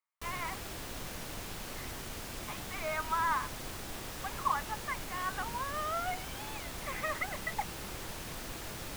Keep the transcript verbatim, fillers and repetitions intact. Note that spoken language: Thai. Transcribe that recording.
ไอ้เจมอ่ะมันขอฉันแต่งงานแล้วเว้ย